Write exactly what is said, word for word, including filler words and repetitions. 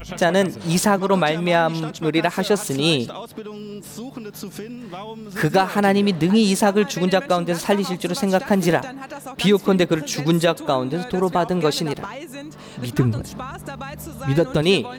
자는 이삭으로 말미암으리라 하셨으니 그가 하나님이 능히 이삭을 죽은 자 가운데서 살리실 줄을 생각한지라 비오컨대 그를 죽은 자 가운데서 도로 받은 것이니라. 믿은 거예요. 믿었더니